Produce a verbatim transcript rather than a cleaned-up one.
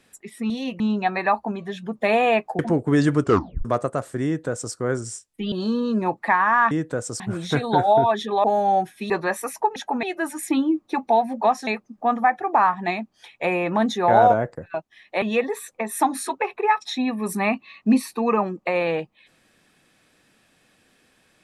Sim, a melhor comida de boteco. Tipo, comida de boteco, batata frita, essas coisas. Sim, o carne, frita, essas coisas. De loja, com fígado, essas comidas assim que o povo gosta de quando vai pro bar, né? É, mandioca. Caraca. É, e eles é, são super criativos, né? Misturam é,